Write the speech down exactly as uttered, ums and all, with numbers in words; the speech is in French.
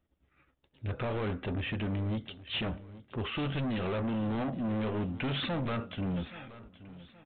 La parole est à Monsieur Dominique Tian, pour soutenir l'amendement numéro deux cent vingt-neuf.